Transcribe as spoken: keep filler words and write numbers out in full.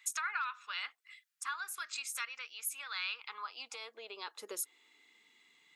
start off with, tell us what you studied at U C L A and what you did leading up to this.